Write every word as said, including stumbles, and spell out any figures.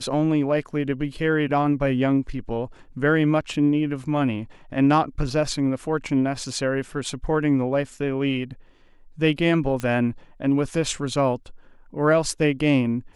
is only likely to be carried on by young people very much in need of money and not possessing the fortune necessary for supporting the life they lead. They gamble then, and with this result, or else they gain,